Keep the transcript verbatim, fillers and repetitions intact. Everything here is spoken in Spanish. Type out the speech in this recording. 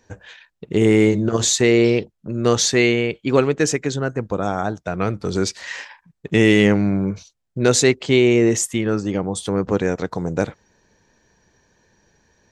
Eh, no sé, no sé, igualmente sé que es una temporada alta, ¿no? Entonces, em, no sé qué destinos, digamos, tú me podrías recomendar.